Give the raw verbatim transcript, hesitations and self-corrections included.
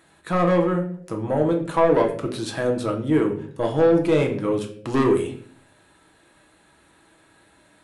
Count over, the moment Karlov puts his hands on you, the whole game goes bluey.